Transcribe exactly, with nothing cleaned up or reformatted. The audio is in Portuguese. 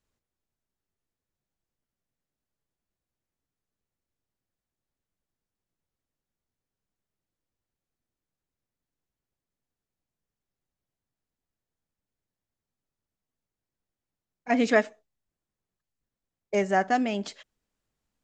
A gente vai. Exatamente.